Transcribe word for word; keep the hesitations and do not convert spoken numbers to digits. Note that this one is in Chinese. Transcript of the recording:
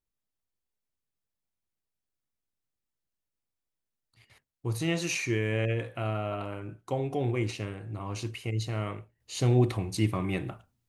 我之前是学呃公共卫生，然后是偏向生物统计方面的。